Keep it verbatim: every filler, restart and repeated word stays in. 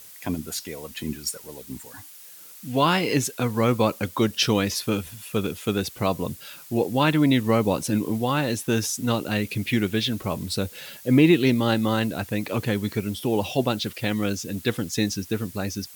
kind of the scale of changes that we're looking for. Why is a robot a good choice for for the, for this problem? Why do we need robots, and why is this not a computer vision problem? So immediately in my mind, I think, okay, we could install a whole bunch of cameras and different sensors, different places,